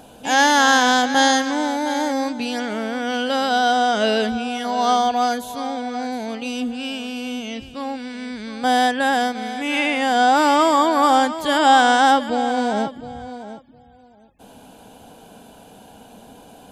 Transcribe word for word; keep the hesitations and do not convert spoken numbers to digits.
آمنوا بالله ورسوله ثم لم يرتابوا